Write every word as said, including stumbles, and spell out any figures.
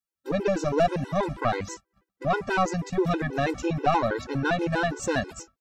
Windows eleven home price, one thousand two hundred nineteen dollars and ninety-nine cents.